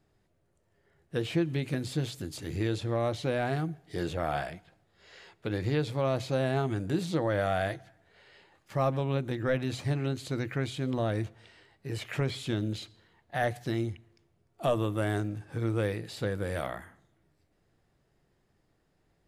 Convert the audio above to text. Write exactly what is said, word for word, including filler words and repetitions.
There should be consistency. Here's who I say I am, here's how I act. But if here's what I say I am, and this is the way I act, probably the greatest hindrance to the Christian life is Christians acting other than who they say they are.